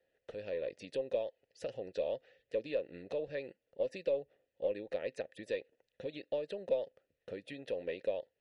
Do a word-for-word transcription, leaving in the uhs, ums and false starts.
佢係嚟自中國，失控咗，有啲人唔高興。我知道，我了解習主席，佢熱愛中國，佢尊重美國，